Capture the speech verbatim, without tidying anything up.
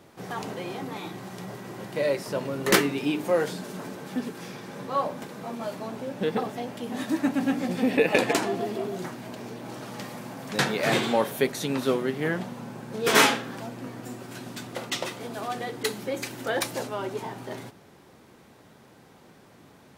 Somebody in there. Okay, someone ready to eat first. Oh, oh my God. Oh, thank you. Then you add more fixings over here. Yeah. In order to fix, first of all, you have to